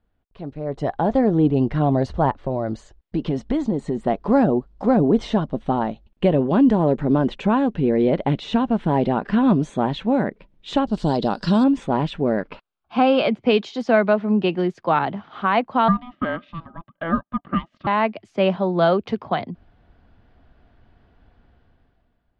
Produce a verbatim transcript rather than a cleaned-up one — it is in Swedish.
compared to other leading commerce platforms. Because businesses that grow, grow with Shopify. Get a one dollar per month trial period at shopify.com slash work. Shopify.com slash work. Hey, it's Paige DeSorbo from Giggly Squad. High quality fish without the price tag. Say hello to Quinn.